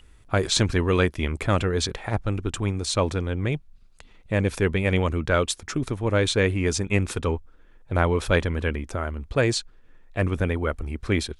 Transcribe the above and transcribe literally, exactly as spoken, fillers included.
I simply relate the encounter as it happened between the Sultan and me, and if there be anyone who doubts the truth of what I say, he is an infidel, and I will fight him at any time and place, and with any weapon he pleases.